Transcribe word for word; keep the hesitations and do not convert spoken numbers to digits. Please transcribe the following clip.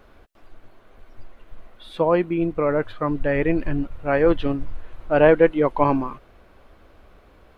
Soybean products from Dairin and Ryojun arrived at Yokohama.